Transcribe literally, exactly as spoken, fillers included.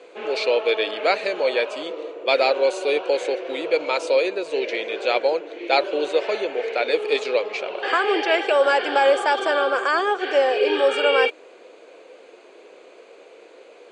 مشاوره‌ای و حمایتی و در راستای پاسخگویی به مسائل زوجین جوان در حوزه‌های مختلف اجرا می‌شود. همون جایی که اومدیم برای ثبت نام عقد این موضوع رو